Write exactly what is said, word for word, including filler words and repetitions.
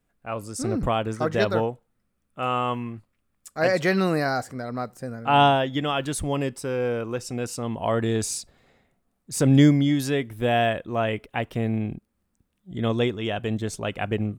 I was listening mm. to Pride is the Devil. Um, I, I, I genuinely asking that. I'm not saying that. Uh, you know, I just wanted to listen to some artists, some new music that like I can, you know, lately I've been just like, I've been